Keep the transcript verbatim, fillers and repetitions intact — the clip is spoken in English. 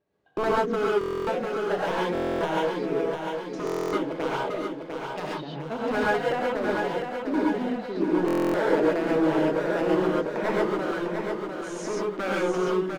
Super